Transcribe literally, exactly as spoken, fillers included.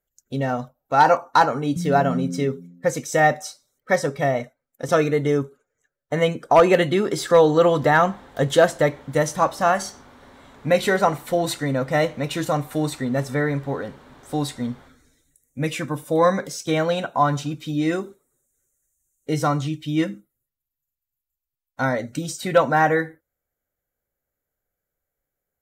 you know, but I don't, I don't need to, I don't need to. Press accept, press OK. That's all you gotta do. And then all you gotta do is scroll a little down, adjust de desktop size. Make sure it's on full screen, okay? Make sure it's on full screen. That's very important. Full screen. Make sure perform scaling on G P U is on G P U. Alright, these two don't matter.